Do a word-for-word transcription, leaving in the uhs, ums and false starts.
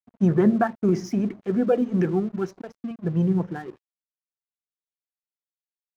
He went back to his seat. Everybody in the room was questioning the meaning of life.